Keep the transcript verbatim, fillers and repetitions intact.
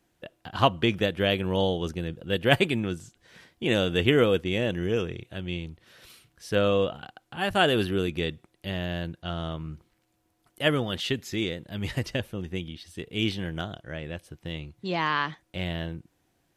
how big that dragon role was going to, the dragon was, you know, the hero at the end, really. I mean, so I thought it was really good, and um, everyone should see it. I mean, I definitely think you should see it, Asian or not, right? That's the thing. Yeah. And